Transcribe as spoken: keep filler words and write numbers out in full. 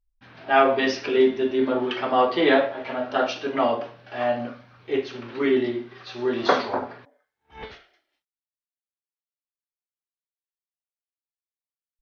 Now basically the dimmer will come out here. I can attach the knob and it's really, it's really strong.